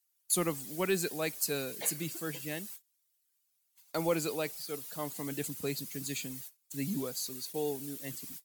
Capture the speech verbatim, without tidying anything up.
sort of what is it like to, to be first gen? And what is it like to sort of come from a different place and transition to the U S? So this whole new entity.